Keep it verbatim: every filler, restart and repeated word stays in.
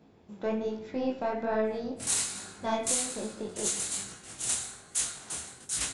twenty-three February nineteen sixty-eight.